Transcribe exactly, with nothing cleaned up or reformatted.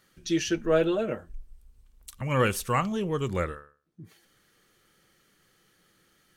You should write a letter. I'm going to write a strongly worded letter